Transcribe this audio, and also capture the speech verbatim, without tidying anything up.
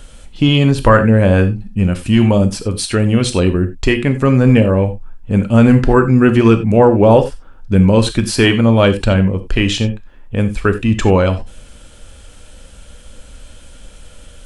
He and his partner had, in a few months of strenuous labor, taken from the narrow and unimportant rivulet more wealth than most could save in a lifetime of patient and thrifty toil.